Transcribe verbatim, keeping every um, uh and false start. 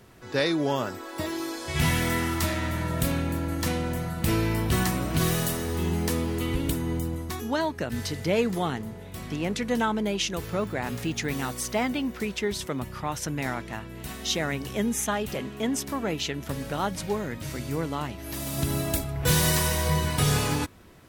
Day one. Welcome to Day One, the interdenominational program featuring outstanding preachers from across America, sharing insight and inspiration from God's Word for your life.